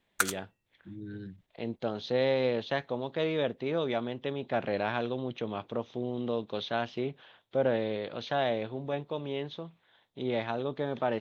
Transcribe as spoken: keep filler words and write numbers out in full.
ya. Mm, Entonces, o sea, es como que divertido. Obviamente mi carrera es algo mucho más profundo, cosas así, pero, eh, o sea, es un buen comienzo y es algo que me parece